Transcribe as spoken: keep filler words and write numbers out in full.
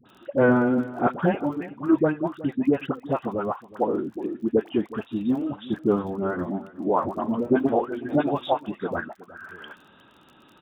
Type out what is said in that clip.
Euh, après, on est globalement, ce qui veut dire comme ça, il faut avoir euh, débattu avec précision, c'est qu'on a, on, on a, on a le même ressenti globalement.